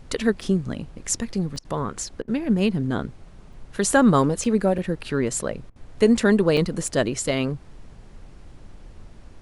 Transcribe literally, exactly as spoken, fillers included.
looked at her keenly, expecting a response, but Mary made him none. For some moments he regarded her curiously, then turned away into the study, saying,